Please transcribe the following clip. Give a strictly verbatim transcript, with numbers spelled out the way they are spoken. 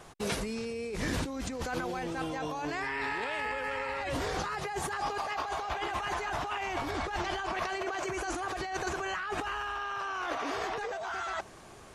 tujuh karena wild shot-nya connect. Ada satu tackle Sobel masih on point. Bahkan Alfred kali ini masih bisa selamat dari tersebut. Alfred